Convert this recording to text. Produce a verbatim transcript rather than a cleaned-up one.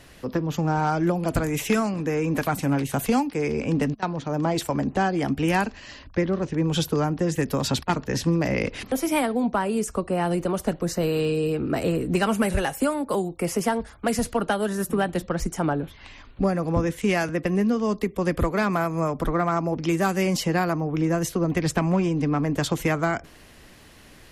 Temos unha longa tradición de internacionalización que intentamos, ademais, fomentar e ampliar, pero recibimos estudantes de todas as partes. Eh... Non sei se hai algún país co que adoitemos ter, pois, eh, eh, digamos, máis relación ou que sexan máis exportadores de estudantes, por así chamalos. Bueno, como decía, dependendo do tipo de programa, o programa a mobilidade en xeral, a mobilidade estudantil está moi íntimamente asociada